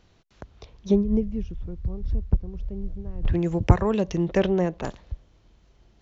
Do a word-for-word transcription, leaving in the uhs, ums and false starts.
я ненавижу свой планшет потому что не знает у него пароль от интернета